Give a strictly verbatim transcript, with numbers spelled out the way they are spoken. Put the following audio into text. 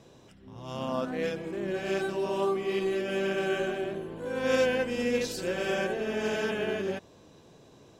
Adende Domine, e miserere